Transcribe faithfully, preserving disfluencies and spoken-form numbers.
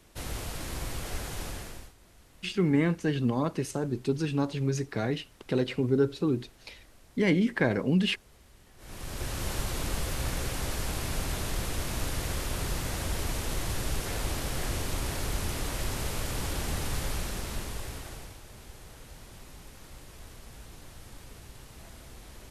Instrumentos, as notas, sabe? Todas as notas musicais, porque ela tinha ouvido absoluto. E aí, cara, um dos.